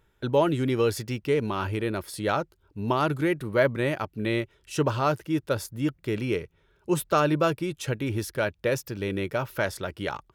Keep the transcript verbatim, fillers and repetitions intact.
Melbourne university کے ماہر نفسیات مارگریٹ ویب نے اپنے شبہات کی تصدیق کے لیے اس طالبہ کی چھٹی حس کا ٹیسٹ لینے کا فیصلہ کیا۔